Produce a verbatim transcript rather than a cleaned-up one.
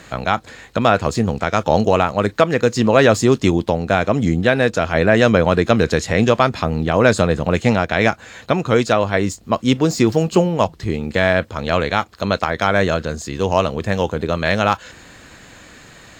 額。咁啊頭先同大家講過啦，我哋今日嘅節目咧有少少調動㗎，咁原因咧就係咧，因為我哋今日就請咗班朋友咧上嚟同我哋傾下偈㗎。咁佢就係墨爾本兆豐中樂團嘅朋友嚟㗎。咁啊大家咧有陣時都可能會聽過佢哋嘅名㗎啦。